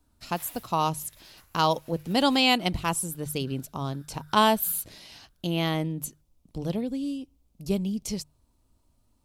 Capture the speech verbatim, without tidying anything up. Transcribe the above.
cuts the cost out with the middleman and passes the savings on to us. And literally, you need to